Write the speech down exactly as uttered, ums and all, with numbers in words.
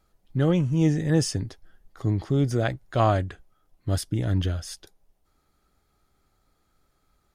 knowing he is innocent, concludes that God must be unjust.